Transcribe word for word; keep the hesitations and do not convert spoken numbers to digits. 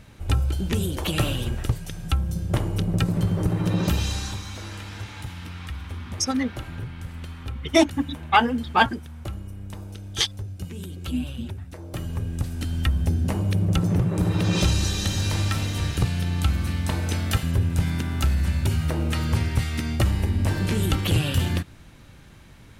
The game. Sonne. Spannend, spannend. The game.